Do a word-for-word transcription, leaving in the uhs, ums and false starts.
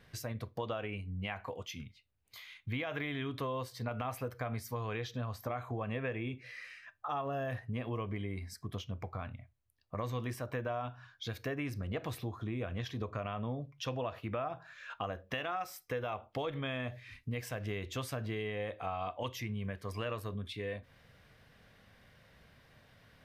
sa im to podarí nejako očiniť. Vyjadrili ľútosť nad následkami svojho riečného strachu a neverí, ale neurobili skutočné pokánie. Rozhodli sa teda, že vtedy sme neposlúchli a nešli do Kanánu, čo bola chyba, ale teraz teda poďme, nech sa deje, čo sa deje a odčiníme to zlé rozhodnutie.